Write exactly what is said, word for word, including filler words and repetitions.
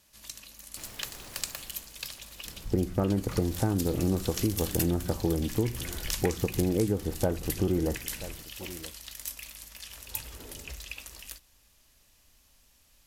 principalmente pensando en nuestros hijos, en nuestra juventud, puesto que en ellos está el futuro y la